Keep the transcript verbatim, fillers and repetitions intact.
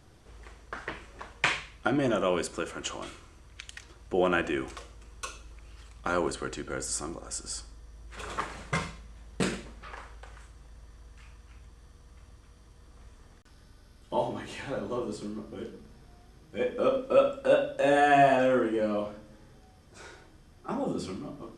I may not always play French horn, but when I do, I always wear two pairs of sunglasses. Oh my god, I love this one. Wait. Wait, up, up, up, ah, there we go. I love this remote.